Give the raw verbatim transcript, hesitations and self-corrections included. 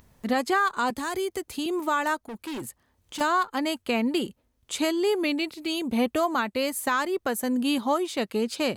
રજા આધારિત થીમવાળા કૂકીઝ, ચા અને કેન્ડી છેલ્લી મિનિટની ભેટો માટે સારી પસંદગી હોઈ શકે છે.